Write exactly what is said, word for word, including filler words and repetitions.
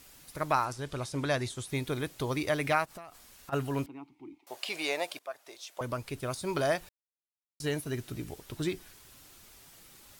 La nostra base per l'assemblea dei sostenitori elettori è legata al volontariato politico. Chi viene, chi partecipa ai banchetti e all'assemblea, presenza del diritto di voto. Così